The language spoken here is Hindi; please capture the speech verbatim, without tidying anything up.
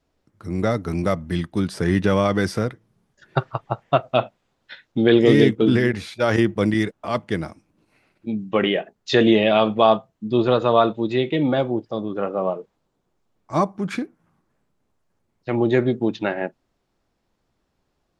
गंगा गंगा बिल्कुल सही जवाब है सर। बिल्कुल एक बिल्कुल। प्लेट शाही पनीर आपके नाम। बढ़िया। चलिए अब आप दूसरा सवाल पूछिए कि मैं पूछता हूँ दूसरा सवाल। आप पूछिए। अच्छा मुझे भी पूछना है।